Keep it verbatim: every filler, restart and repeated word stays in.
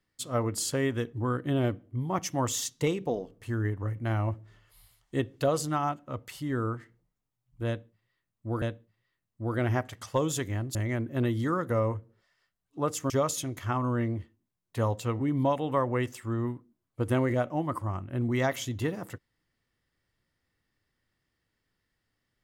I would say that we're in a much more stable period right now. It does not appear that we're, that we're going to have to close again. And, and a year ago, let's just encountering Delta. We muddled our way through, but then we got Omicron, and we actually did have to